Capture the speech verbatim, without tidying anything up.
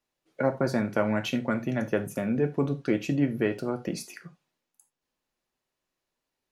Rappresenta una cinquantina di aziende produttrici di vetro artistico.